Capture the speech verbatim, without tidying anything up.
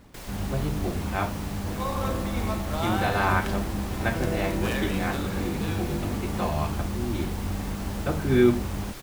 ไม่ใช่ผมครับคิวดาราครับนักแสดงบนทีมงานอื่นที่ผมต้องติดต่อครับพี่ก็คือ